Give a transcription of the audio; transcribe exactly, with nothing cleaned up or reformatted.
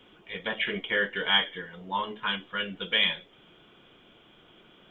a veteran character actor and longtime friend of the band.